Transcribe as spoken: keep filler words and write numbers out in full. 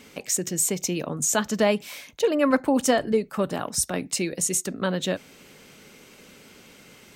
Exeter City on Saturday. Gillingham reporter Luke Cordell spoke to assistant manager